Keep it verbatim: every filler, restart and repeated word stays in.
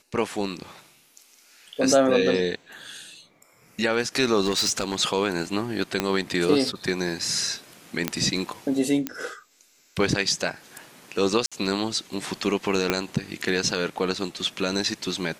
profundo. Contame, contame. Este, ya ves que los dos estamos jóvenes, ¿no? Yo tengo veintidós, tú Sí, tienes veinticinco. veinticinco. Pues ahí está. Los dos tenemos un futuro por delante y quería saber cuáles son tus planes y tus metas.